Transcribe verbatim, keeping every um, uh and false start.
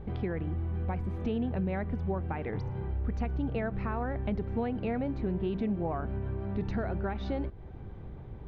security by sustaining America's warfighters, protecting air power, and deploying airmen to engage in war, deter aggression,